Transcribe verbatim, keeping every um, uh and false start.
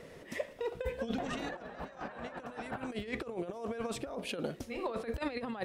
खुद को ये नहीं करने लिए फिर मैं ये करूँगा ना, और मेरे पास क्या ऑप्शन है? नहीं हो सकता मेरी हमारी